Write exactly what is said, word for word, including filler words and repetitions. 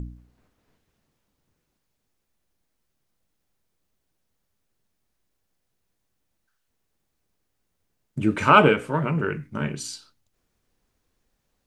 You got it, four hundred. Nice.